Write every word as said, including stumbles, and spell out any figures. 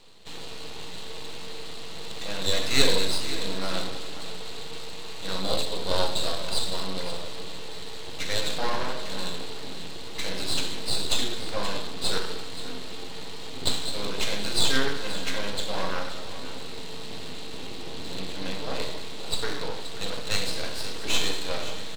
And the idea is you can run, you know, multiple bulbs off this one little transformer and transistor. It's a two-component circuit. So the transistor and the transformer, and you can make light. That's pretty cool. Anyway, thanks guys. I appreciate it.